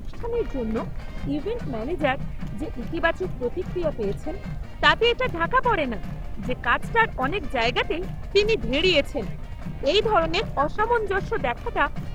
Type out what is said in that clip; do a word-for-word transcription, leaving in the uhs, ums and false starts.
অনুষ্ঠানের জন্য event manager যে ইতিবাচক প্রতিক্রিয়া পেয়েছেন তাতে এটা ঢাকা পড়ে না যে কাজটার অনেক জায়গাতেই তিনি ধেড়িয়েছেন। এই ধরনের অসামঞ্জস্য দেখাটা